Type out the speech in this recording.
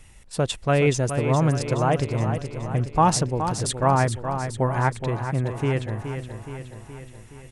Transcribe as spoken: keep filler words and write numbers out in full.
Such plays as the Romans delighted in, impossible to describe, were acted in the theatre.